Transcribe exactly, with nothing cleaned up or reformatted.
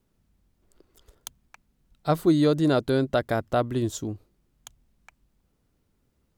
Afui ordinateur taka tablinsu.